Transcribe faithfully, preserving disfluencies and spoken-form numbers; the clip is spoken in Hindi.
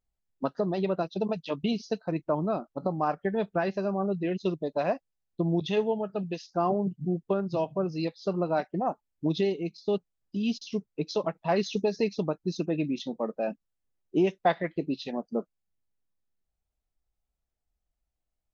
मतलब मैं ये बता चाहता हूँ, मैं जब भी इससे खरीदता हूँ ना, मतलब मार्केट में प्राइस अगर मान लो डेढ़ सौ रुपए का है, तो मुझे वो मतलब डिस्काउंट कूपन ऑफर्स ये सब लगा के ना, मुझे एक सौ तीस एक सौ अट्ठाईस रुपए से एक सौ बत्तीस रुपए के बीच में पड़ता है एक पैकेट के पीछे मतलब।